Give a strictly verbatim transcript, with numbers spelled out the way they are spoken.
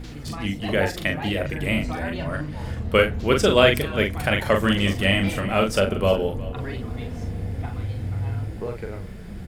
you, you guys can't be at the games anymore. But what's it like, like kind of covering these games from outside the bubble? Look at them.